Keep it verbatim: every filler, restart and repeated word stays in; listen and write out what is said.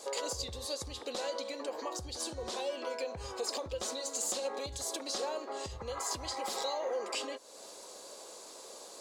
Christi, du sollst mich beleidigen, doch machst mich zu einem Heiligen. Was kommt als nächstes, Herr, betest du mich an? Nennst du mich eine Frau und knickst